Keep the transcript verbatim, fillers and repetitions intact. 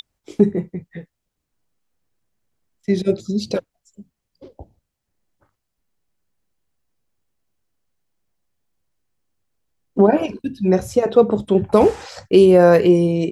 C'est gentil, je te... Ouais, écoute, merci à toi pour ton temps et, euh, et,